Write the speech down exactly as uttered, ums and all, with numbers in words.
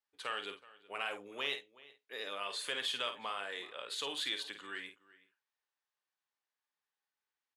in terms of when I went, you know, I was finishing up my uh, associate's degree.